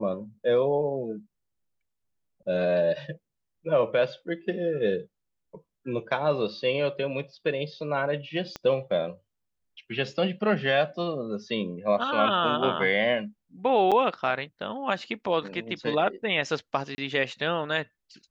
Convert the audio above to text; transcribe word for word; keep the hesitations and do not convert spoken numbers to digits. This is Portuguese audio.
Mano, eu, é, não, eu peço porque, no caso, assim, eu tenho muita experiência na área de gestão, cara. Tipo, gestão de projetos, assim, relacionado com o Ah, governo. boa, cara. Então, acho que pode, porque, Não tipo, lá sei. tem essas partes de gestão, né?